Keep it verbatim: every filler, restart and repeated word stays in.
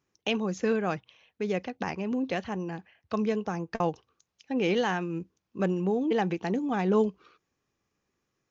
Em hồi xưa rồi, bây giờ các bạn em muốn trở thành, à, công dân toàn cầu, có nghĩa là mình muốn đi làm việc tại nước ngoài luôn.